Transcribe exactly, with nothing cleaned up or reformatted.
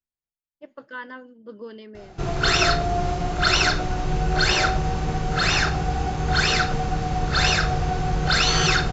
ये पकाना भगोने में है।